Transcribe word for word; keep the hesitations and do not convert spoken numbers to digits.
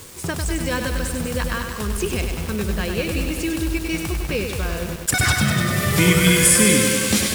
सबसे ज्यादा पसंदीदा ऐप कौन सी है, हमें बताइए बीबीसी उर्दू के फेसबुक पेज पर। बीबीसी